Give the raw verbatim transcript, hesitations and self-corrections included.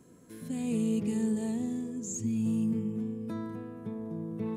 Feigelezing